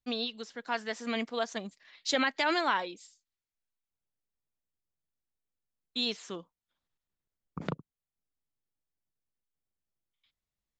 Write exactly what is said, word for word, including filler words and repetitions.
amigos por causa dessas manipulações. Chama Tell Me Lies. Isso.